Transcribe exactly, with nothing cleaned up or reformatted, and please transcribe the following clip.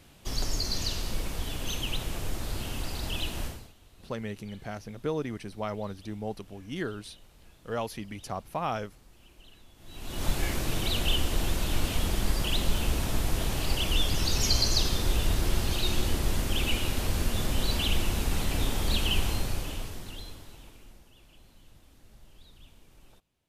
playmaking and passing ability, which is why I wanted to do multiple years, or else he'd be top five.